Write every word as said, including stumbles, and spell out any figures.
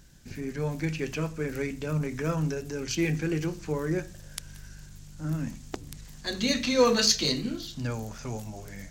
If you don't get your top right down the ground, that they'll see and fill it up for you. Aye. And do you cure the skins? No, throw them away.